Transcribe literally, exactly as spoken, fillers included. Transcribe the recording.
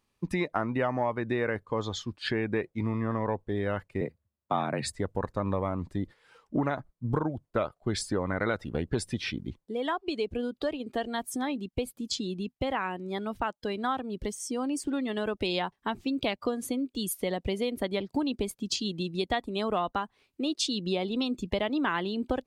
Andiamo a vedere cosa succede in Unione Europea, che pare stia portando avanti una brutta questione relativa ai pesticidi. Le lobby dei produttori internazionali di pesticidi per anni hanno fatto enormi pressioni sull'Unione Europea affinché consentisse la presenza di alcuni pesticidi vietati in Europa nei cibi e alimenti per animali importati